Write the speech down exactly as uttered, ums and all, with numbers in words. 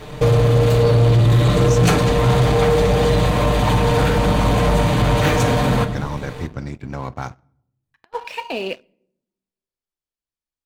Working on that people need to know about. Okay.